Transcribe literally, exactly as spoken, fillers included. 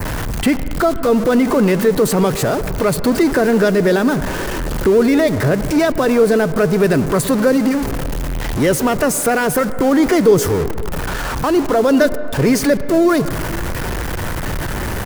ठिक्क कम्पनीको नेतृत्व समक्ष प्रस्तुतीकरण गर्ने बेलामा टोलीले घटिया परियोजना प्रतिवेदन प्रस्तुत गरिदियो। यसमा त सरासर टोलीकै दोष हो। अनि प्रबन्धक रिसले पुरै